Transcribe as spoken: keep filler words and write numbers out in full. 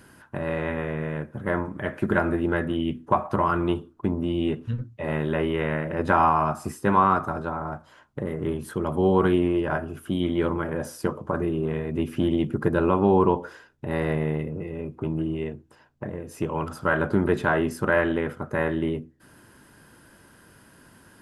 eh, perché è più grande di me di quattro anni, quindi Mm. eh, lei è, è già sistemata, ha già eh, i suoi lavori, ha i figli, ormai adesso si occupa dei, dei figli più che del lavoro, eh, quindi eh, sì, ho una sorella. Tu invece hai sorelle, fratelli?